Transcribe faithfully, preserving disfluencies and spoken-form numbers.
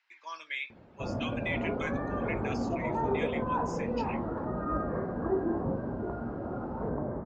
The economy was dominated by the coal industry for nearly one century.